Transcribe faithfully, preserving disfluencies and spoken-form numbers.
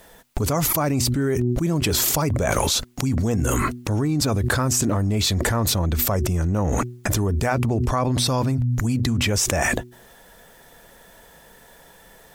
With our fighting spirit, we don't just fight battles, we win them. Marines are the constant our nation counts on to fight the unknown. And through adaptable problem solving, we do just that.